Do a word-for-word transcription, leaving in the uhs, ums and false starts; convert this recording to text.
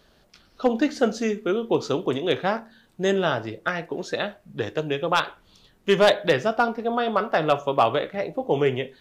Không thích sân si với cuộc sống của những người khác nên là gì ai cũng sẽ để tâm đến các bạn. Vì vậy để gia tăng thêm cái may mắn tài lộc và bảo vệ cái hạnh phúc của mình ấy,